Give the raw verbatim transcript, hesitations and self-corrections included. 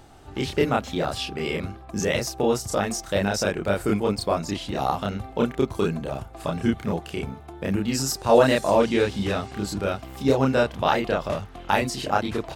Ich bin Matthias Schwem, Selbstbewusstseinstrainer seit über fünfundzwanzig Jahren und Begründer von HypnoKing. Wenn du dieses Powernap-Audio hier plus über vierhundert weitere einzigartige